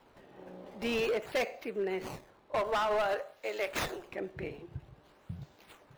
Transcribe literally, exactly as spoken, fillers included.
the effectiveness of our election campaign.